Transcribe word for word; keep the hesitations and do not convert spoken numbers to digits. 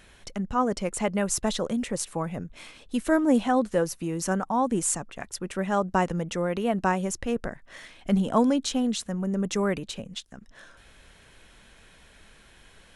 and politics had no special interest for him. He firmly held those views on all these subjects which were held by the majority and by his paper, and he only changed them when the majority changed them.